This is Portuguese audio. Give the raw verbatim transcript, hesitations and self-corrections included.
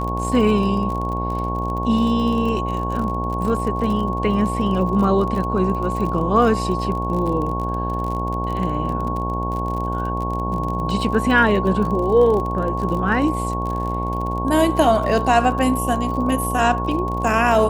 Sei. E você tem tem, assim, alguma outra coisa que você goste, tipo, eh, de tipo assim, ah, eu gosto de roupa e tudo mais? Não, então, eu estava pensando em começar a pintar ou